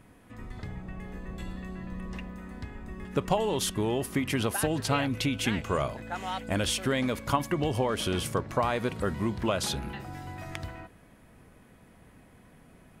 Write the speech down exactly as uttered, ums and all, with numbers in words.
The Polo School features a full-time teaching pro and a string of comfortable horses for private or group lesson.